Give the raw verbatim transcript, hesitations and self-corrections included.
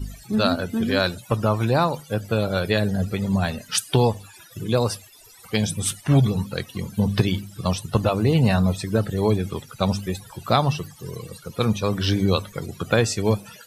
Да, mm-hmm. это реальность. Подавлял, это реальное понимание, что являлось, конечно, спудом таким внутри, потому что подавление, оно всегда приводит вот к тому, что есть такой камушек, с которым человек живет, как бы пытаясь его